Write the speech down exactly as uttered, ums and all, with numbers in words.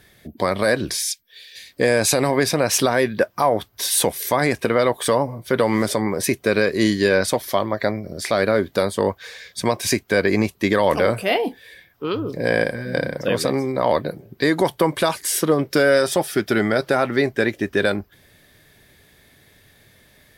på en räls. Eh, sen har vi sån här slide out soffa heter det väl också för de som sitter i soffan. Man kan slida ut den så, så man inte sitter i nittio grader. Okej. Mm. Eh, och sen, ja, det, det är gott om plats runt eh, soffutrymmet. Det hade vi inte riktigt i den